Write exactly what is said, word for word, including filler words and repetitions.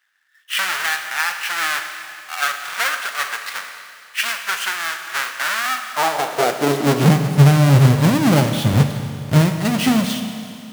She has actually a part of the team. She's pursuing her own. Oh, and she's